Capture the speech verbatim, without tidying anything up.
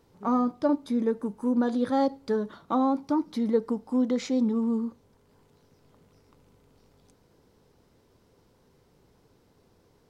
Entends-tu le coucou, ma Lirette? Entends-tu le coucou de chez nous?